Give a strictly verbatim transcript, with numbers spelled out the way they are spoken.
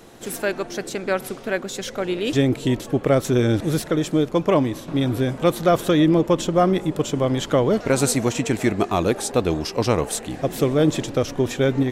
swojego przedsiębiorcy, którego się szkolili. Dzięki współpracy uzyskaliśmy kompromis między pracodawcą i jego potrzebami i potrzebami szkoły. Prezes i właściciel firmy Alex Tadeusz Ożarowski. Absolwenci czy też szkół średnich